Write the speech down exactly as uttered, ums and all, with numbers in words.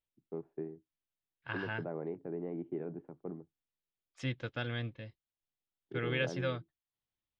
Entonces, siendo el Ajá, protagonista tenía que girar de esa forma. sí, totalmente. Pero Pero hubiera sido, igual.